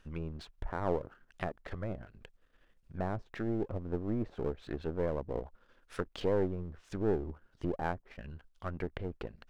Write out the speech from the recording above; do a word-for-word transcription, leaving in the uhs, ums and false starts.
means power at command, mastery of the resources available for carrying through the action undertaken.